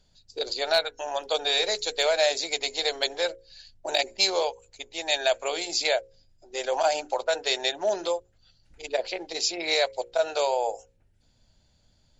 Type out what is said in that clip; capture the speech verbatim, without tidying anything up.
cercionar un montón de derechos, te van a decir que te quieren vender un activo que tiene en la provincia de lo más importante en el mundo, y la gente sigue apostando